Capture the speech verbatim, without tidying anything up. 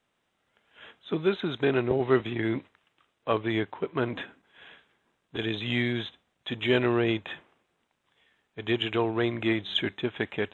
So this has been an overview of the equipment that is used to generate a digital rain gauge certificate